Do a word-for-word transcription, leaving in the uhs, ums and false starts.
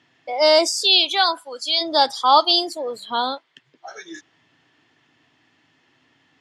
呃，系政府军的逃兵组成。